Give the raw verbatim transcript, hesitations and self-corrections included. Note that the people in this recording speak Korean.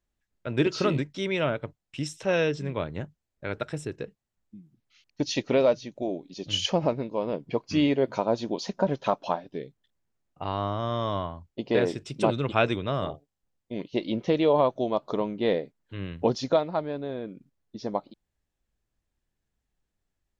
약간 느, 그런 그치. 느낌이랑 약간 비슷해지는 음, 거 아니야? 약간 딱 했을 때? 음. 그치. 그래가지고 이제 응, 추천하는 거는 응. 벽지를 가가지고 색깔을 다 봐야 돼. 아, 내가 이게 진짜 직접 막, 눈으로 이, 봐야 되구나. 어, 음, 이게 인테리어하고 막 그런 게 응. 어지간하면은 이제 막